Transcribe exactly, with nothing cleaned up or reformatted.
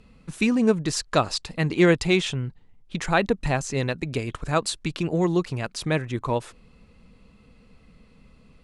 A feeling of disgust and irritation, he tried to pass in at the gate without speaking or looking at Smerdyakov.